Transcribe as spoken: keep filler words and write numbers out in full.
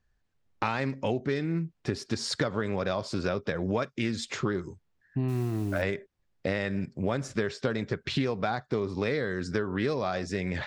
I'm open to discovering what else is out there. What is true, hmm. right? And once they're starting to peel back those layers, they're realizing